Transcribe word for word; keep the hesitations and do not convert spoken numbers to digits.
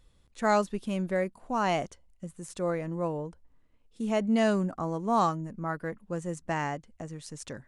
Charles became very quiet as the story unrolled. He had known all along that Margaret was as bad as her sister.